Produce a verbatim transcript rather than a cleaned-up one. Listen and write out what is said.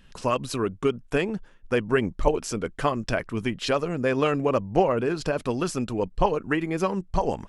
Clubs are a good thing. They bring poets into contact with each other, and they learn what a bore it is to have to listen to a poet reading his own poem.